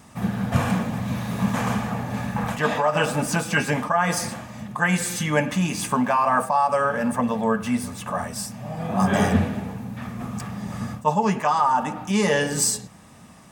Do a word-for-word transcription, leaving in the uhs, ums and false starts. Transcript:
Dear brothers and sisters in Christ, grace to you and peace from God our Father and from the Lord Jesus Christ. Amen. The Holy God is